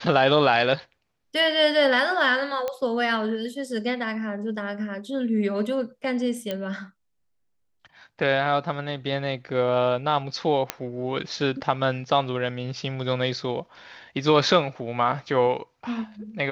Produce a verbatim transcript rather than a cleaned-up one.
来都来了。对对对，来都来了嘛，无所谓啊。我觉得确实该打卡就打卡，就是旅游就干这些吧。对，还有他们那边那个纳木错湖是他们藏族人民心目中的一所一座圣湖嘛，就嗯，那个